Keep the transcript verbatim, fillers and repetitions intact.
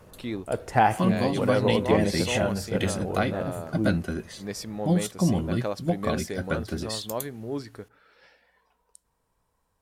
attacking whatever organic chance that is uh, nesse momento, assim, naquelas primeiras semanas, fazendo umas nove músicas.